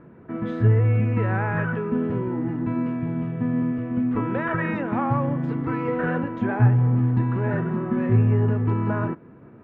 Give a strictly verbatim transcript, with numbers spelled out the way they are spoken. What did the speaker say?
Say I do. From Mary Hall to Brianna Drive.